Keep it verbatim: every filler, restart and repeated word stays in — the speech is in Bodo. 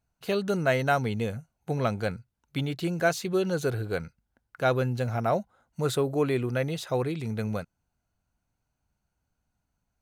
खेल दोन्नाय नामैनो बुंलांगोन बिनिथिं गासिबो नोजोर होगोन, गाबोन जोंहानाव मोसौ गलि लुनायनि सावरि लिंदोंमोन।